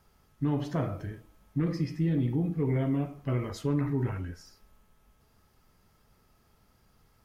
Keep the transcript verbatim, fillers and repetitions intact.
No obstante, no existía ningún programa para las zonas rurales.